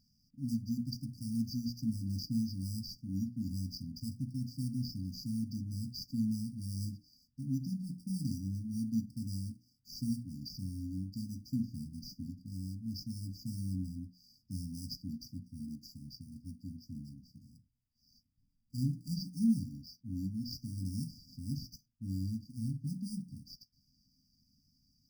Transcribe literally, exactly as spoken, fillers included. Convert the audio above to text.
In the deepest apologies to my listeners, last week we had some technical trouble, so the show did not stream out live, but we did record it and it will be put out shortly, so you'll get a twofer this week, uh, this live show and then uh, last week's recorded show, so I hope you'll tune in for that. And as always, we will start off first with our podcast.